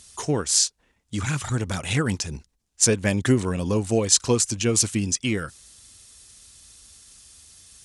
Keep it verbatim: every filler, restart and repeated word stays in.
"Course, you have heard about Harrington," said Vancouver in a low voice close to Josephine's ear.